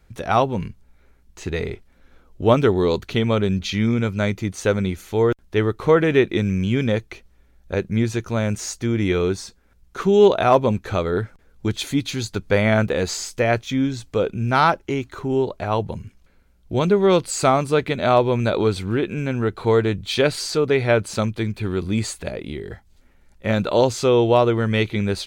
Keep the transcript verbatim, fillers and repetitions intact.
the album today. Wonderworld came out in June of nineteen seventy-four. They recorded it in Munich at Musicland Studios. Cool album cover, which features the band as statues, but not a cool album. Wonderworld sounds like an album that was written and recorded just so they had something to release that year. And also, while they were making this